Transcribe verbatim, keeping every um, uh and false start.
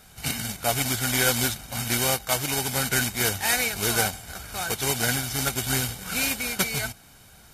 काफी miss India miss दीवा काफी लोगों को ट्रेंड किया है, और चलो बहन किसी ना कुछ नहीं है। जी जी जी